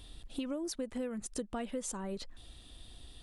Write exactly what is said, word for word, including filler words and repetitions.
He rose with her and stood by her side.